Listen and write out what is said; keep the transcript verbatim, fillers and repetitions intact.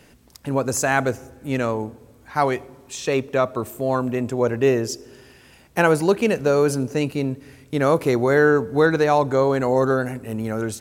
and what the Sabbath, you know, how it shaped up or formed into what it is. And I was looking at those and thinking, you know, okay, where where do they all go in order? And, and you know, there's